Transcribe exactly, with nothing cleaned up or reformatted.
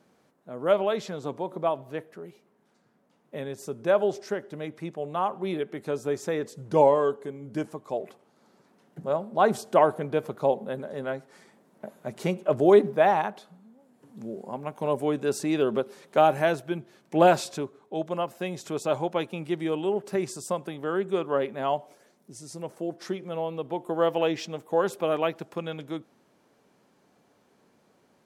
Uh, Revelation is a book about victory. And it's the devil's trick to make people not read it because they say it's dark and difficult. Well, life's dark and difficult, and, and I, I can't avoid that. I'm not going to avoid this either, but God has been blessed to open up things to us. I hope I can give you a little taste of something very good right now. This isn't a full treatment on the book of Revelation, of course, but I'd like to put in a good